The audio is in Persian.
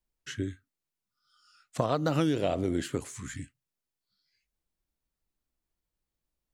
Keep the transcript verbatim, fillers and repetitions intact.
فقط نخواهی قهوه بهش بفروشی.